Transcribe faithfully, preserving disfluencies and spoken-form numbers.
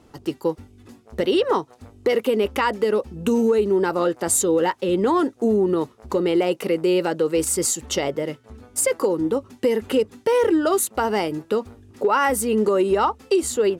Primo, perché ne caddero due in una volta sola e non uno, come lei credeva dovesse succedere. Secondo, perché per lo spavento quasi ingoiò i suoi